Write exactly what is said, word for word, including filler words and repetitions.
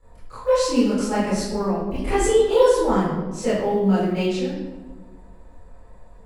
"Of course he looks like a Squirrel, because he is one," said Old Mother Nature.